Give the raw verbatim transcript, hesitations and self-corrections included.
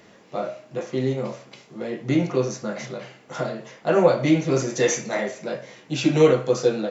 but the feeling of very being close is nice like I I don't know what being close is just nice like you should know the person like